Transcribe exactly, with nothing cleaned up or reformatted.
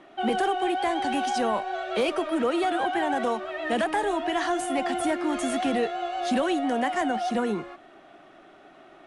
メトロポリタン歌劇場、英国ロイヤルオペラなど名だたるオペラハウスで活躍を続けるヒロインの中のヒロイン。